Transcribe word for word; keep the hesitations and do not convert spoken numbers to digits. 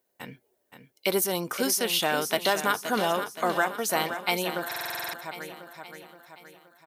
It is an inclusive show that does not promote or represent any recovery.